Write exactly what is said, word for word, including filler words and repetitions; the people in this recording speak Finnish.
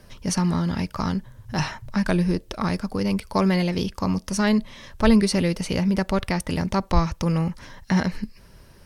ja samaan aikaan äh, aika lyhyt aika kuitenkin, kolme neljä viikkoa, mutta sain paljon kyselyitä siitä, mitä podcastille on tapahtunut. Äh,